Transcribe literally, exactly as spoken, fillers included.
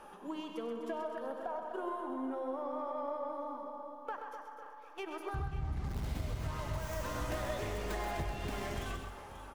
We don't talk about Bruno, but it was love.